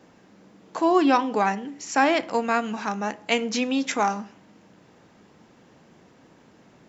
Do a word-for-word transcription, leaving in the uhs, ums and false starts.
Koh Yong Guan Syed Omar Mohamed and Jimmy Chua